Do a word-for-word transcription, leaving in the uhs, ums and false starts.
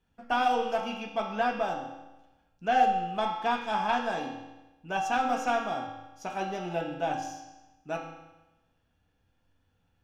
taong nakikipaglaban na magkakahanay na sama-sama sa kanyang landas na